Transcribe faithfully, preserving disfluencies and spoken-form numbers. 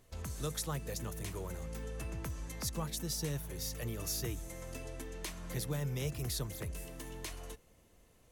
Looks like there's nothing going on. Scratch the surface and you'll see. Because we're making something.